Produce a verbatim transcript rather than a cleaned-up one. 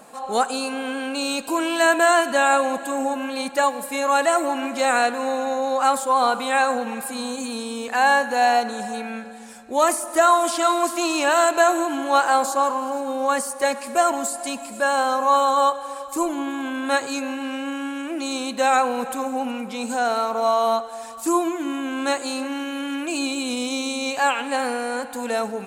وإني كلما دعوتهم لتغفر لهم جعلوا أصابعهم في آذانهم واستغشوا ثيابهم وأصروا واستكبروا استكبارا ثم إني دعوتهم جهارا ثم إني أعلنت لهم